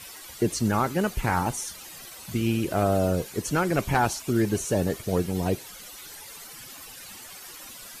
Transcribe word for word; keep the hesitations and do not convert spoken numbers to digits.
it's not going to pass the, uh, it's not going to pass through the Senate more than likely.